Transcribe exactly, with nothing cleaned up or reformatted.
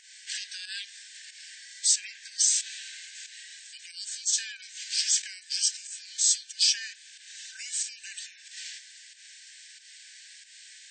Filtering, Solitos, bordure foncière jusqu'au fond sans toucher le fond du trou.